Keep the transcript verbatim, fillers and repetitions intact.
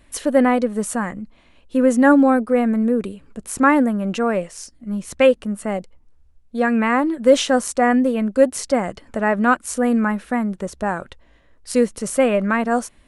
As for the Knight of the Sun, he was no more grim and moody, but smiling and joyous, and he spake and said, Young man, this shall stand thee in good stead, that I have not slain my friend this bout. Sooth to say, it might else